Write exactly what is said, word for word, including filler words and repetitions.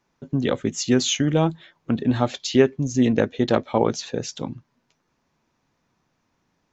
die Offiziersschüler und inhaftierten sie in der Peter-Pauls-Festung.